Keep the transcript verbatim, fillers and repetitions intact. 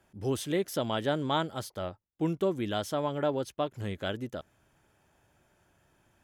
भोंसलेक समाजांत मान आसता, पूण तो विलासा वांगडा वचपाक न्हयकार दिता.